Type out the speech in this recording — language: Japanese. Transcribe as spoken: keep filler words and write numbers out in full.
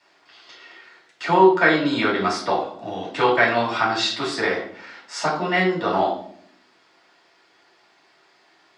教会によりますと、教会の話として昨年度の